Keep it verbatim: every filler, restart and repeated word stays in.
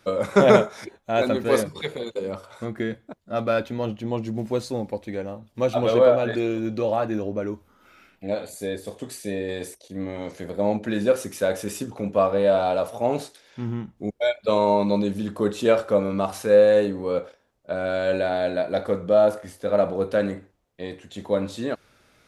Heu, Ah, c'est un ça de mes fait. poissons préférés d'ailleurs. Ok. Ah bah tu manges, tu manges du bon poisson au Portugal, hein. Moi je Ah bah mangeais pas ouais, mal allez. de, de dorade et de robalo. Ouais, c'est surtout que c'est ce qui me fait vraiment plaisir, c'est que c'est accessible comparé à la France Mhm. ou même dans, dans des villes côtières comme Marseille ou euh, euh, la, la, la côte basque, et cetera, la Bretagne et tutti quanti.